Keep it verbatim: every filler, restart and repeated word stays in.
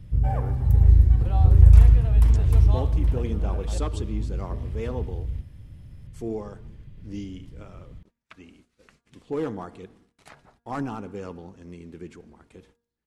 Multi-billion dollar subsidies that are available for the, uh, the employer market are not available in the individual market.